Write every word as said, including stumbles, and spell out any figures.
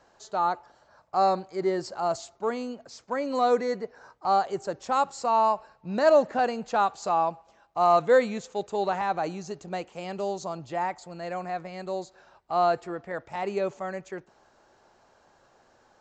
stock. Um, it is uh, spring spring loaded. Uh, it's a chop saw, metal cutting chop saw. Uh, very useful tool to have. I use it to make handles on jacks when they don't have handles, uh, to repair patio furniture.